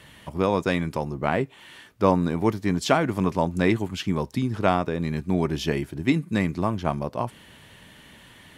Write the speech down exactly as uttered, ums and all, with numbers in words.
nog wel het een en het ander bij. Dan wordt het in het zuiden van het land negen of misschien wel tien graden en in het noorden zeven. De wind neemt langzaam wat af.